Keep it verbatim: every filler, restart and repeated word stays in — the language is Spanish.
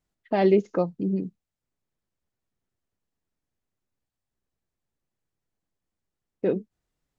Jalisco. Ujú. Tú.